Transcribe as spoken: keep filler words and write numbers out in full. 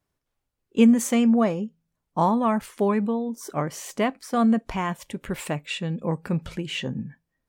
In the same way, all our foibles are steps on the path to perfection or completion.